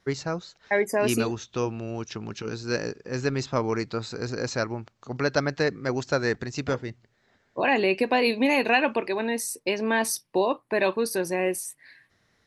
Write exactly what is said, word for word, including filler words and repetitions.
Harry's House Harry's House, y me sí. gustó mucho, mucho. Es de, es de mis favoritos ese, ese álbum. Completamente me gusta de principio a fin. Órale, qué padre. Y mira, es raro porque, bueno, es, es más pop, pero justo, o sea, es